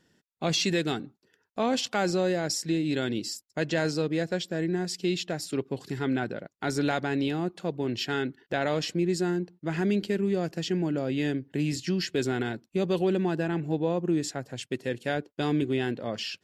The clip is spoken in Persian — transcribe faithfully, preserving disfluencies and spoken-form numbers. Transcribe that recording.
آشیدگان. آش غذای اصلی ایرانی است و جذابیتش در این است که هیچ دستور پختی هم ندارد. از لبنیات تا بنشن در آش میریزند و همین که روی آتش ملایم ریز جوش بزند یا به قول مادرم حباب روی سطحش بترکد به آن میگویند آش.